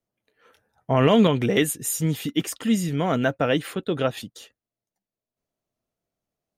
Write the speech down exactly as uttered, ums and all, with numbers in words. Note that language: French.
En langue anglaise signifie exclusivement un appareil photographique.